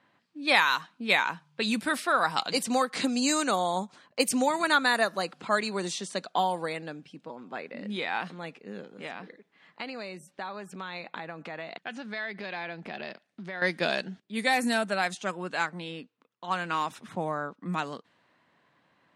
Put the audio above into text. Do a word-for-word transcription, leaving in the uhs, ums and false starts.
Yeah, yeah. But you prefer a hug. It's more communal. It's more when I'm at a like party where there's just like all random people invited. Yeah. I'm like, ew, that's yeah. weird. Anyways, that was my I don't get it. That's a very good I don't get it. Very good. You guys know that I've struggled with acne on and off for my